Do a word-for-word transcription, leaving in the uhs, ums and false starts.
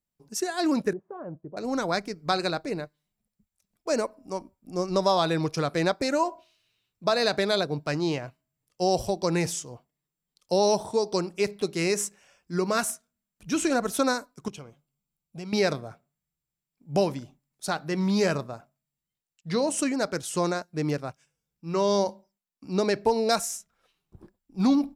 sea algo interesante, alguna weá que valga la pena. Bueno, no, no, no va a valer mucho la pena, pero vale la pena la compañía. Ojo con eso. Ojo con esto que es lo más... Yo soy una persona, escúchame, de mierda. Bobby. O sea, de mierda. Yo soy una persona de mierda. No, no me pongas... Nunca,